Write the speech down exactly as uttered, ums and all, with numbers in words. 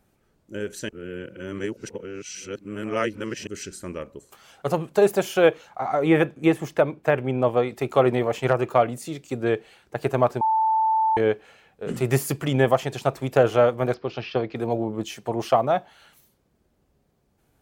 w sensie na myśli wyższych standardów. No to, to jest też, jest już tam termin nowej, tej kolejnej właśnie Rady Koalicji, kiedy takie tematy tej dyscypliny właśnie też na Twitterze, w mediach społecznościowych, kiedy mogłyby być poruszane?